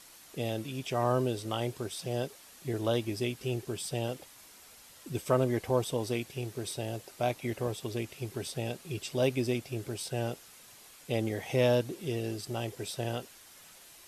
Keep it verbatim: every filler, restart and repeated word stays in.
and each arm is nine percent, your leg is eighteen percent, the front of your torso is eighteen percent, the back of your torso is eighteen percent, each leg is eighteen percent, and your head is nine percent.